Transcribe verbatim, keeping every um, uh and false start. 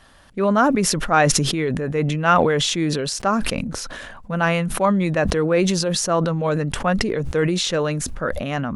You will not be surprised to hear that they do not wear shoes or stockings when I inform you that their wages are seldom more than twenty or thirty shillings per annum.